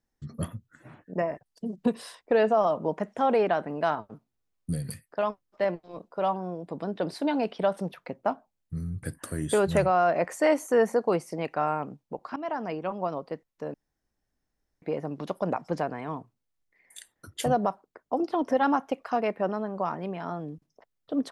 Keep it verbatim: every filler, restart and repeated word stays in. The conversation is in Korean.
네. 그래서 뭐 배터리라든가 네네. 그런 것 때문 그런 부분 좀 수명이 길었으면 좋겠다. 음 배터리 그리고 수명. 제가 엑스에스 쓰고 있으니까 뭐 카메라나 이런 건 어쨌든 비해선 무조건 나쁘잖아요. 그래서 그쵸. 막 엄청 드라마틱하게 변하는 거 아니면 좀